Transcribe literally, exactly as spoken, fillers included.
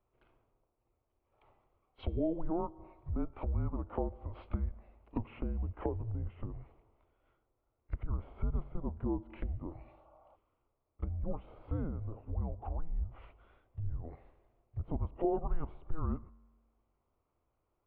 So while we aren't meant to live in a constant state of shame and condemnation, if you're a citizen of God's kingdom, then your sin will grieve you. And so this poverty of spirit